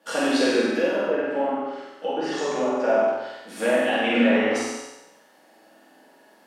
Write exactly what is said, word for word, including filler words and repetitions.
איך אני עושה את זה בדרך טלפון או בשיחות וואטסאפ, ואני מנהל